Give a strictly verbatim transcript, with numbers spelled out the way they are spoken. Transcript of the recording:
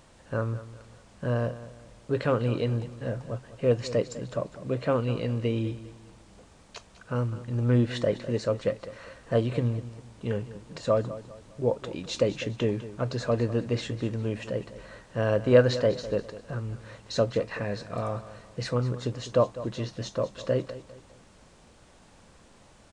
Um, uh, we're currently in, uh, well, here are the states at the top. We're currently in the um, in the move state for this object. Uh, you can, you know, decide what each state should do. I've decided that this should be the move state. Uh, the other states that um, this object has are this one, which is the stop, which is the stop state.